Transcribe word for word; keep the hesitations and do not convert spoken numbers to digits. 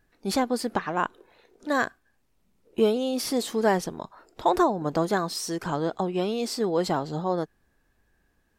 你现在不吃芭乐，那原因是出在什么？通常我们都这样思考的哦，原因是我小时候的